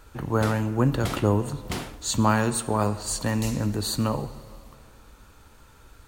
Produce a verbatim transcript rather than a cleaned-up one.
Wearing winter clothes smiles while standing in the snow.